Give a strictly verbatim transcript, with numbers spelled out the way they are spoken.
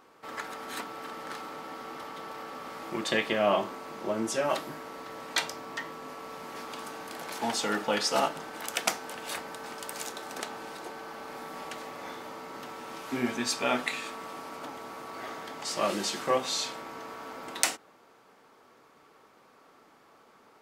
We'll take our lens out. Also replace that. Move this back. Slide this across.